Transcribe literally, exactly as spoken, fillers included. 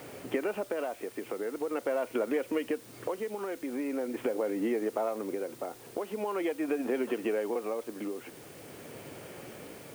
Και δεν θα περάσει αυτή η ιστορία. Δεν μπορεί να περάσει. Δηλαδή, ας πούμε, και όχι μόνο επειδή είναι αντισυνταγματική, γιατί παράνομη κτλ. Όχι μόνο γιατί δεν θέλει ο κερκυραϊκός λαός την πλήρωση.